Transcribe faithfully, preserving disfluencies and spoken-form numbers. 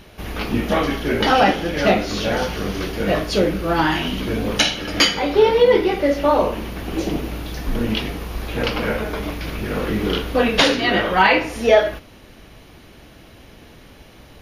You probably could. I like the texture. That sort of grind. I can't even get this phone. You can't have, you know, either. What are you putting in it? Rice? Yep.